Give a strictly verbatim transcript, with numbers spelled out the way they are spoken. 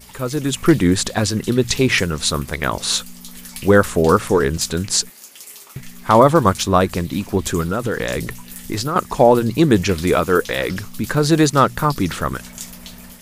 because it is produced as an imitation of something else. Wherefore, for instance, however much like and equal to another egg, is not called an image of the other egg because it is not copied from it.